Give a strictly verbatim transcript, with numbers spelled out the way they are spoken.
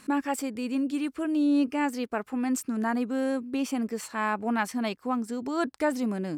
माखासे दैदेनगिरिफोरनि गाज्रि पारफर्मेन्स नुनानैबो बेसेन गोसा ब'नास होनायखौ आं जोबोद गाज्रि मोनो।